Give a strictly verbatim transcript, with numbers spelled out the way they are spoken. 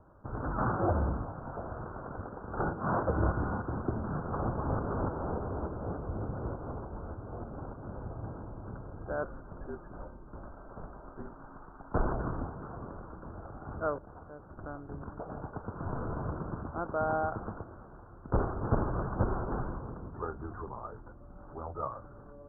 That's too small. Oh, that's standing again. My bad. Threat neutralized. Well done.